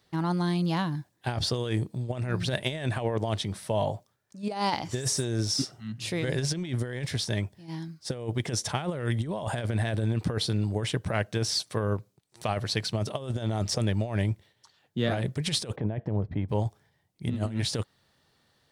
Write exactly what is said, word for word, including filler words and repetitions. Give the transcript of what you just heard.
out online. Yeah, absolutely. one hundred percent. And how we're launching fall. Yes. This is mm-hmm. true. This is going to be very interesting. Yeah. So because Tyler, you all haven't had an in-person worship practice for five or six months other than on Sunday morning. Yeah. Right? But you're still connecting with people, you know, mm-hmm. you're still